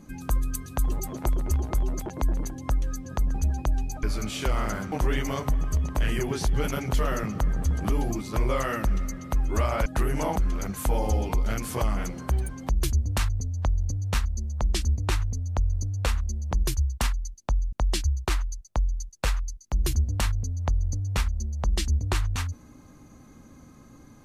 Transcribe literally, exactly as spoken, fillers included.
And shine, dreamer, and you will spin and turn, lose and learn, ride, dream on and fall and find.